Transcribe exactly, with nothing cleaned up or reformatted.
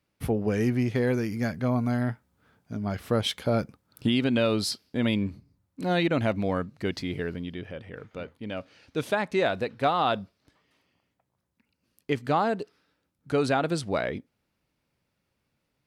full wavy hair that you got going there and my fresh cut. He even knows, I mean, no, you don't have more goatee hair than you do head hair. But, you know, the fact, yeah, that God, if God goes out of his way